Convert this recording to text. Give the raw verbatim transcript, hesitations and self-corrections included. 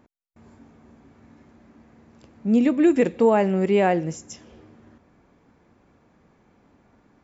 не люблю виртуальность реальность